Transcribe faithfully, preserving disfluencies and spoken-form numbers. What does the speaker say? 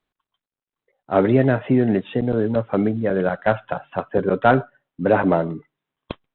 Habría nacido en el seno de una familia de la casta sacerdotal brahman.